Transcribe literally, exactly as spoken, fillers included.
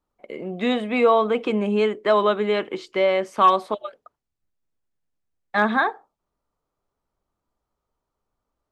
Düz bir yoldaki nehir de olabilir, işte sağ sol. Aha.